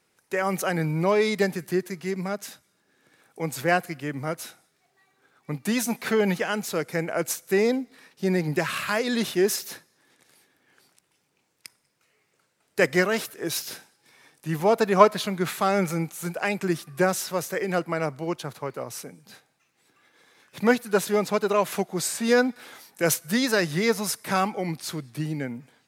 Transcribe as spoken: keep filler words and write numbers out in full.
der uns eine neue Identität gegeben hat, uns Wert gegeben hat. Und diesen König anzuerkennen als denjenigen, der heilig ist, der gerecht ist. Die Worte, die heute schon gefallen sind, sind eigentlich das, was der Inhalt meiner Botschaft heute auch sind. Ich möchte, dass wir uns heute darauf fokussieren, dass dieser Jesus kam, um zu dienen.